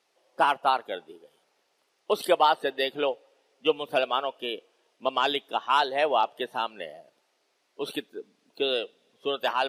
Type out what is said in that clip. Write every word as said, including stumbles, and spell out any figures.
तार-तार कर दी गई। उसके बाद से देख लो जो मुसलमानों के ममालिक का हाल है वो आपके सामने है। उसकी सूरत हाल